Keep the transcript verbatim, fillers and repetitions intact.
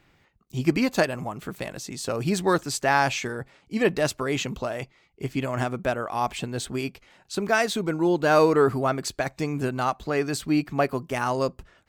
he could be a tight end one for fantasy. So he's worth a stash or even a desperation play if you don't have a better option this week. Some guys who've been ruled out or who I'm expecting to not play this week: Michael Gallup